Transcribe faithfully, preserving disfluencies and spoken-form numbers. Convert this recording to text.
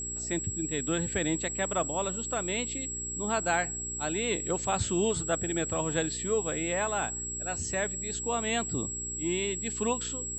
cento e trinta e dois referente a quebra-bola justamente no radar. Ali eu faço uso da perimetral Rogério Silva e ela, ela serve de escoamento e de fluxo